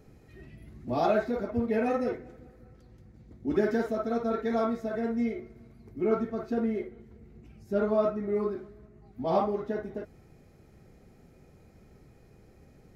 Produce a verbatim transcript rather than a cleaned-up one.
महाराष्ट्र खपून घेणार नाही. उद्याच्या सतरा तारखेला आम्ही सगळ्यांनी विरोधी पक्षांनी सर्वांनी मिळून महामोर्चा तिथे